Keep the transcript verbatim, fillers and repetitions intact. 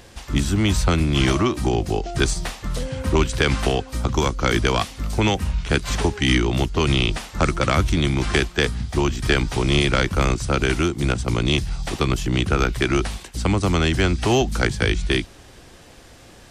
泉さんによるご応募です。老人店舗博話会ではこのキャッチコピーをもとに春から秋に向けて老人店舗に来館される皆様にお楽しみいただけるさまざまなイベントを開催していき